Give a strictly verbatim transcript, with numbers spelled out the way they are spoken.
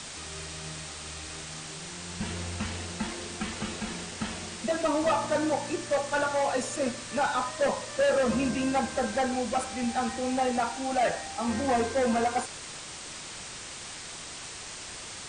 Dahil mahawakan mo ito, kala ko ay safe na ako, pero hindi nagtagal mo bas din ang tunay na kulay. Ang buhay ko malakas